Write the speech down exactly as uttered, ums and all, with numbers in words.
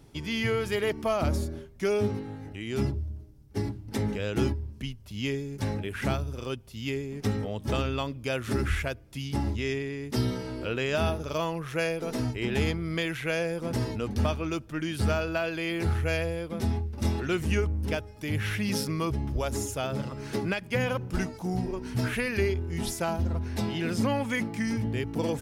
Les dieux et les passes, que Dieu, quelle pitié, les charretiers ont un langage châtillé. Les harengères et les mégères ne parlent plus à la légère. Le vieux catéchisme poissard n'a guère plus cours chez les hussards. Ils ont vécu des profs